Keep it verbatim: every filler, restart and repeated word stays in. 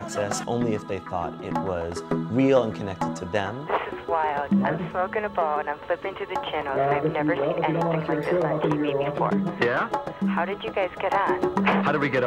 access only if they thought it was real and connected to them. This is wild. I'm smoking a ball and I'm flipping through the channels and I've never seen anything like this on T V before. Yeah? How did you guys get on? How did we get on?